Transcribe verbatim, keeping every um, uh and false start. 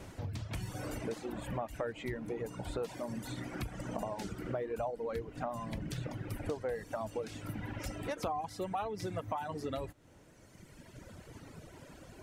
This is my first year in vehicle systems. Um, made it all the way with Tom, so I feel very accomplished. It's awesome. I was in the finals in oh